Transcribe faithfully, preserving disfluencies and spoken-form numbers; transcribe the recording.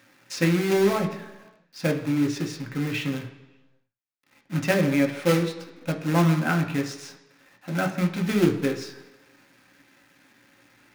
"So you're all right," said the Assistant Commissioner, in telling me at first that the London anarchists had nothing to do with this.